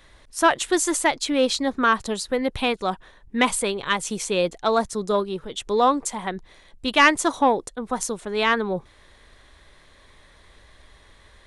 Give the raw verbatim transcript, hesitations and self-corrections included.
Such was the situation of matters when the pedlar, missing, as he said, a little doggie which belonged to him, began to halt and whistle for the animal.